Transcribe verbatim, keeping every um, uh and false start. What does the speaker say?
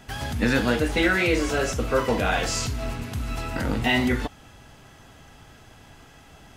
Is it like... The theory is that it's the purple guys. Really? And you're